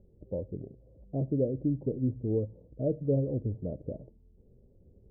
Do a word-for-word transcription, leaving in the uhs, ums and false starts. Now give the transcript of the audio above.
possible. After that, you can quit the store. Now let's go ahead and open Snapchat.